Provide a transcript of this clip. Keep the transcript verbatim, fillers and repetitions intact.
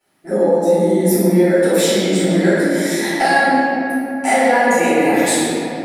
God, he is weird of she is weird. Um, en laat het weer nergens toe.